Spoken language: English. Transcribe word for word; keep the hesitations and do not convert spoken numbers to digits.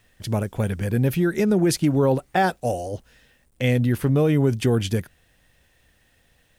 about it quite a bit. And if you're in the whiskey world at all and you're familiar with George Dickinson,